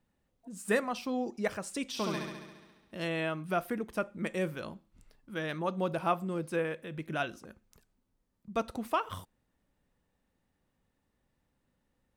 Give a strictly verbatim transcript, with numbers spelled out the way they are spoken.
זה משהו יחסית שונה, ואפילו קצת מעבר, ומאוד מאוד אהבנו את זה בגלל זה. בתקופה